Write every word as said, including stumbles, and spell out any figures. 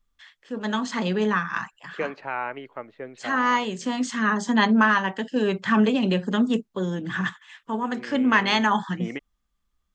คือมันต้องใช้เวลาอย่างเงี้ยค่ะเชื่องช้ามีความเชื่องใช่ช้าเชื่องช้าฉะนั้นมาแล้วก็คือทำได้อย่างเดียวคือต้องหยิบปืนค่ะเพราะว่ามันอืขึ้นมาแน่นอมน หนีไม่